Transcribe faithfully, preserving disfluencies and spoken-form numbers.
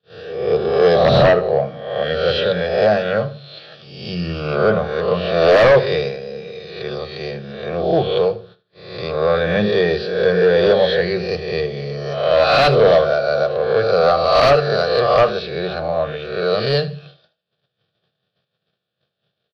eh, pasar con, con la inflación de este año. Y bueno, he considerado que, que lo que me gusto, y probablemente deberíamos seguir este, trabajando la, la, la propuesta de ambas partes, las tres partes, si querés llamamos al ministerio también.